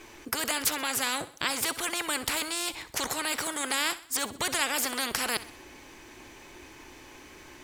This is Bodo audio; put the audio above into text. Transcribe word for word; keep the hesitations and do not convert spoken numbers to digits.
गोदान समाजाव आइजोफोरनि मोनथायनि खुरख'नायखौ नुना जोबोद रागा जोंनो ओंखारो।